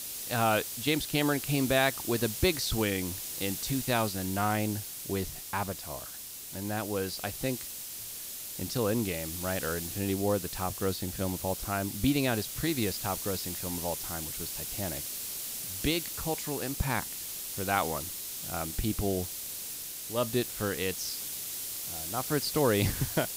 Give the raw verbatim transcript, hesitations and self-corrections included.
uh, James Cameron came back with a big swing in two thousand nine with Avatar. And that was, I think, until Endgame, right, or Infinity War, the top-grossing film of all time, beating out his previous top-grossing film of all time, which was Titanic. Big cultural impact for that one. Um, people loved it for its, uh, not for its story,